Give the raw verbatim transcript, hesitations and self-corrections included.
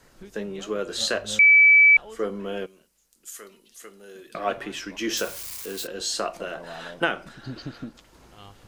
things where the sets from um, from from the eyepiece reducer as, as sat there. Now,